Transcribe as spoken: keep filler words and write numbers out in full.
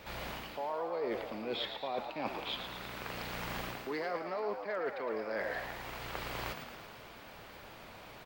far away from this Quad campus. We have no territory there.